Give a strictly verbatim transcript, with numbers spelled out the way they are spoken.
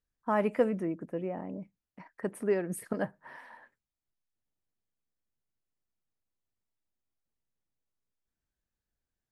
Harika bir duygudur yani. Katılıyorum sana.